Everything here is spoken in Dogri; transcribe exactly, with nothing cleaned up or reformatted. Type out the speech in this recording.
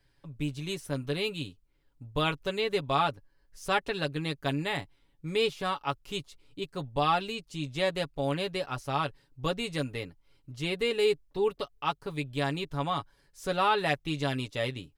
बिजली संदरें गी बरतने दे बाद सट्ट लग्गने कन्नै म्हेशां अक्खी च इक बाह्‌रली चीजै दे पौने दे असार बधी जंदे न, जेह्‌दे लेई तुर्त अक्ख विज्ञानी थमां सलाह् लैती जानी चाहिदी।